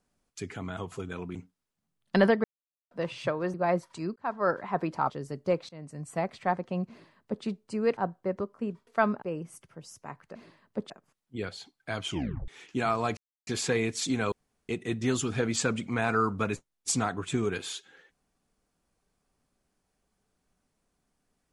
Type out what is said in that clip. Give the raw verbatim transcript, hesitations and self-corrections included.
to come out. Hopefully that'll be another great the show is you guys do cover heavy topics, addictions and sex trafficking, but you do it a biblically from based perspective. But yes, absolutely. Yeah, I like to say it's, you know, it, it deals with heavy subject matter, but it's, it's not gratuitous.